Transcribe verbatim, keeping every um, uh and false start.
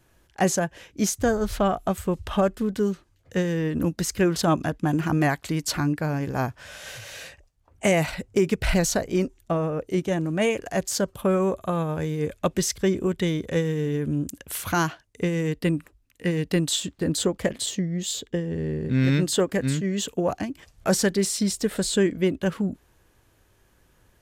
Altså, i stedet for at få påduttet øh, nogle beskrivelser om, at man har mærkelige tanker, eller er, ikke passer ind og ikke er normal, at så prøve at, øh, at beskrive det øh, fra øh, den, øh, den, den såkaldt syges, øh, mm. den såkaldt mm. syges ord. Ikke? Og så det sidste forsøg, Vinterhu.